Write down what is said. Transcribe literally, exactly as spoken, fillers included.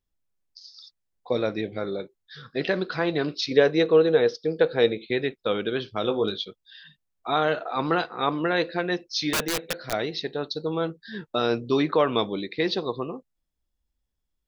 কলা দিয়ে ভালো লাগে। এটা আমি খাইনি, আমি চিড়া দিয়ে কোনোদিন আইসক্রিমটা খাইনি, খেয়ে দেখতে হবে, এটা বেশ ভালো বলেছো। আর আমরা আমরা এখানে চিড়া দিয়ে একটা খাই, সেটা হচ্ছে তোমার আহ, দই কর্মা বলি, খেয়েছো কখনো?